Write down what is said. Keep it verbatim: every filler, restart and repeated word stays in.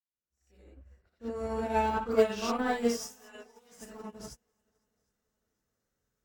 która kojarzona jest z